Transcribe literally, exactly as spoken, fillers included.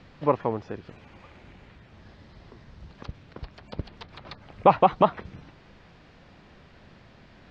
Performance ആയിരിക്കും. വാ വാ വാ